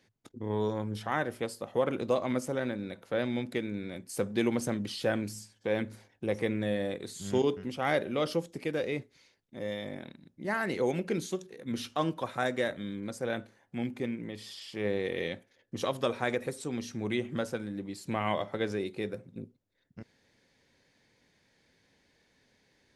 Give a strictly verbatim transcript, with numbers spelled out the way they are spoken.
ومش عارف يا اسطى حوار الإضاءة مثلا، انك فاهم ممكن تستبدله مثلا بالشمس، فاهم. لكن آه، الصوت مش عارف، اللي هو شفت كده ايه. آه، يعني هو ممكن الصوت مش أنقى حاجة م- مثلا، ممكن مش آه، مش أفضل حاجة، تحسه مش مريح مثلا اللي بيسمعه أو حاجة زي كده.